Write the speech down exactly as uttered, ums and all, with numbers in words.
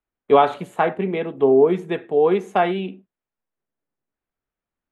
Eu acho que sai primeiro dois, depois sai